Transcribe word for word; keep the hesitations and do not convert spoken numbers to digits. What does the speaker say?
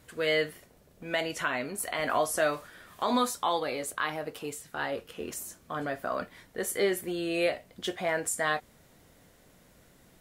with many times, and also almost always I have a Casetify case on my phone. This is the Japan Snack